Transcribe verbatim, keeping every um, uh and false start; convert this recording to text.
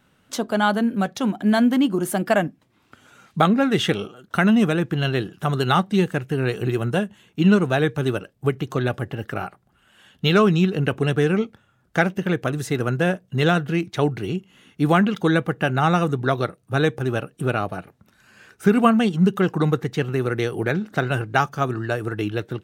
சொக்கநாதன் மற்றும் நந்தினி குருசங்கரன். பங்களாதேஷில் கணனி வலைப்பின்னலில் தமது நாத்திய கருத்துக்களை எழுதி வந்த இன்னொரு வலைப்பதிவர் வெட்டிக் கொல்லப்பட்டிருக்கிறார். நிலோய் நீல் என்ற புனைப்பெயரில் கருத்துக்களை பதிவு செய்து வந்த நிலாத்ரி சௌத்ரி இவ்வாண்டில் கொல்லப்பட்ட நாலாவது பிளாகர் வலைப்பதிவர் இவர் ஆவார். சிறுபான்மை இந்துக்கள் குடும்பத்தைச் சேர்ந்த இவருடைய உடல் தலைநகர் டாக்காவில் உள்ள இவருடைய இல்லத்தில்